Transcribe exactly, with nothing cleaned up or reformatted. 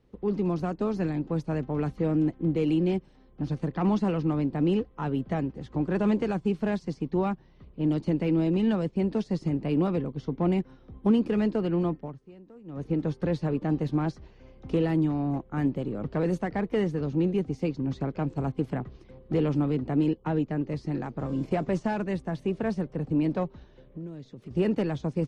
Últimos datos de la encuesta de población del I N E, nos acercamos a los noventa mil habitantes. Concretamente, la cifra se sitúa en ochenta y nueve mil novecientos sesenta y nueve, lo que supone un incremento del uno por ciento y novecientos tres habitantes más que el año anterior. Cabe destacar que desde dos mil dieciséis no se alcanza la cifra de los noventa mil habitantes en la provincia. A pesar de estas cifras, el crecimiento no es suficiente. La Asociación